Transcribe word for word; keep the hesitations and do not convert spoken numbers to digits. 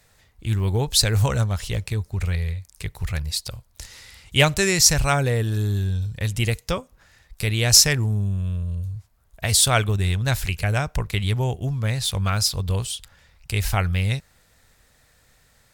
y luego observo la magia que ocurre, que ocurre en esto. Y antes de cerrar el, el directo, quería hacer un, eso algo de una fricada, porque llevo un mes o más o dos que farmeé